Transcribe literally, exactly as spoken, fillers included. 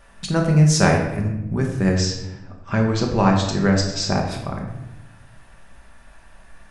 There's nothing in sight, and with this, I was obliged to rest satisfied.